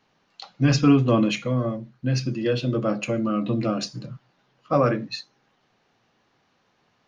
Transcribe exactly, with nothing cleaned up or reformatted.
نصف روز دانشگاهم، نصف دیگرشم به بچه‌های مردم درس میدم. خبری نیست.